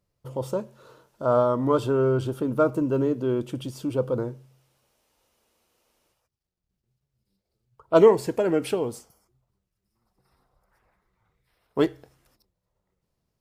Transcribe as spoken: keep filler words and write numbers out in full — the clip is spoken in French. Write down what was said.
français. Euh, moi, je- j'ai fait une vingtaine d'années de Jiu-Jitsu japonais. Ah non, c'est pas la même chose. Oui.